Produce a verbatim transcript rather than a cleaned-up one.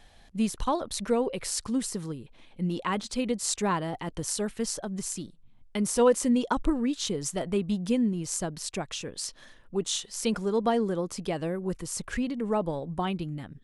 These polyps grow exclusively in the agitated strata at the surface of the sea, and so it's in the upper reaches that they begin these substructures, which sink little by little together with the secreted rubble binding them.